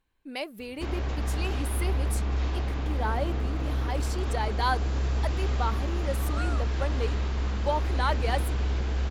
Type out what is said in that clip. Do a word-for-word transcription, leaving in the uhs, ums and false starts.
ਮੈਂ ਵਿਹੜੇ ਦੇ ਪਿਛਲੇ ਹਿੱਸੇ ਵਿੱਚ ਇੱਕ ਕਿਰਾਏ ਦੀ ਰਿਹਾਇਸ਼ੀ ਜਾਇਦਾਦ ਅਤੇ ਬਾਹਰੀ ਰਸੋਈ ਲੱਭਣ ਲਈ ਬੌਖਲਾ ਗਿਆ ਸੀ।